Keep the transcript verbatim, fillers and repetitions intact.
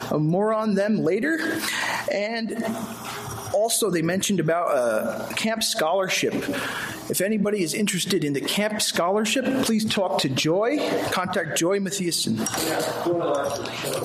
More on them later. And also they mentioned about a camp scholarship. If anybody is interested in the camp scholarship, please talk to Joy. Contact Joy Matthiasson.